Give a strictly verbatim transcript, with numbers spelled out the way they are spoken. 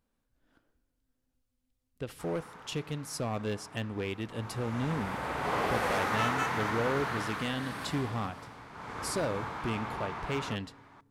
The fourth chicken saw this and waited until noon, but by then the road was again too hot. So, being quite patient,